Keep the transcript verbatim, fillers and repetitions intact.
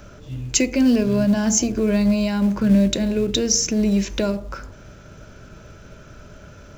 chicken liver, nasi goreng ayam kunyit, and lotus leaf duck.